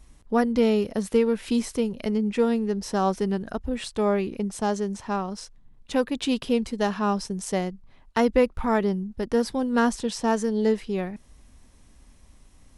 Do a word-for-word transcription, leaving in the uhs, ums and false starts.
One day, as they were feasting and enjoying themselves in an upper story in Sazen's house, Chokichi came to the house and said, "I beg pardon, but does one Master Sazen live here?"